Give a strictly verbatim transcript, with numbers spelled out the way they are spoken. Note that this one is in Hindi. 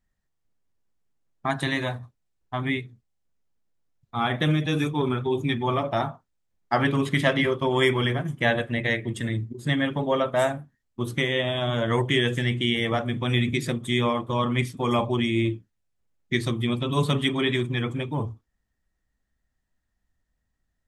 हाँ चलेगा। अभी आइटम में तो देखो, मेरे को उसने बोला था, अभी तो उसकी शादी हो तो वही बोलेगा ना क्या रखने का है कुछ नहीं। उसने मेरे को बोला था उसके अ, रोटी रखने की है, बाद में पनीर की सब्जी और तो और मिक्स कोल्हापुरी की सब्जी, मतलब दो सब्जी बोली थी उसने रखने को।